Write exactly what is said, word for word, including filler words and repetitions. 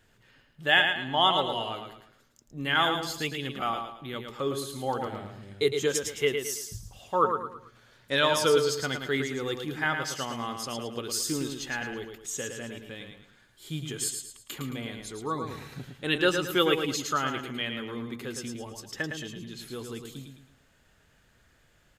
that monologue, now just thinking about, you know, post-mortem, it just hits harder. And it also is just kind of crazy that, like, you have a strong ensemble, but as soon as Chadwick says anything, he just commands a room. And it doesn't feel like he's trying to command the room because he wants attention. He just feels like he